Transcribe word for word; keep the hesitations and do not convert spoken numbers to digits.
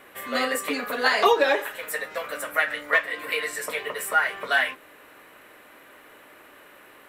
Flawless king for life. Okay. I came to the throne cause I'm rapping, rapping. You haters just came to dislike, like.